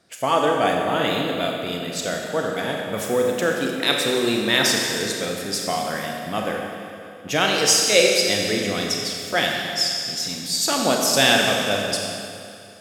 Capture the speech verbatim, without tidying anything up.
Father by lying about being a star quarterback before the turkey absolutely massacres both his father and mother. Johnny escapes and rejoins his friends. He seems somewhat sad about that as